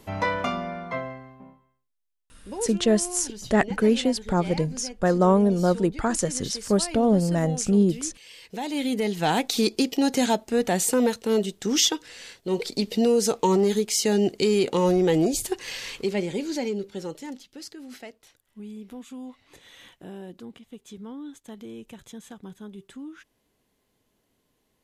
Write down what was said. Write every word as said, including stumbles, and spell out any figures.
suggests that gracious providence, by long and lovely processes forestalling man's needs. Valérie Delva, qui est hypnothérapeute à Saint-Martin-du-Touche, donc hypnose en Erickson et en humaniste. Et Valérie, vous allez nous présenter un petit peu ce que vous faites. Oui, bonjour. Euh, donc effectivement, installé quartier Saint-Martin-du-Touche.